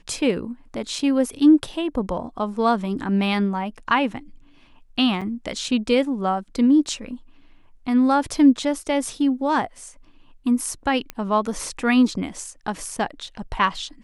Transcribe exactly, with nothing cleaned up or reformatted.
two, that she was incapable of loving a man like Ivan, and that she did love Dmitri, and loved him just as he was, in spite of all the strangeness of such a passion.